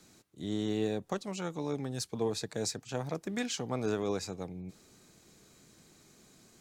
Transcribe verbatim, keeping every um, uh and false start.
І потім вже, коли мені сподобався КС, я почав грати більше, у мене з'явилися там